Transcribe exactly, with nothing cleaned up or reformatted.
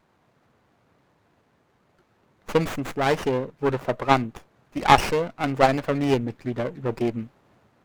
Simpsons Leiche wurde verbrannt, die Asche an seine Familienmitglieder übergeben.